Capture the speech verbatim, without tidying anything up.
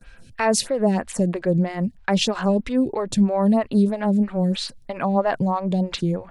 "As for that," said the good man, "I shall help you or to morn at even of an horse, and all that long done to you.